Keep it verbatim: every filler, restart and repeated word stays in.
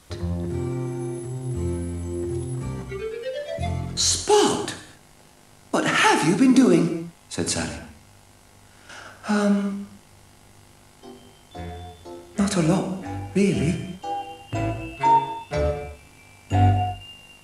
Spot! What have you been doing? Said Sally. Um... Not a lot, really.